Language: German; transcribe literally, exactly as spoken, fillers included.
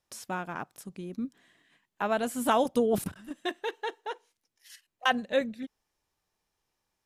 Ware abzugeben. Aber das ist auch doof. Dann irgendwie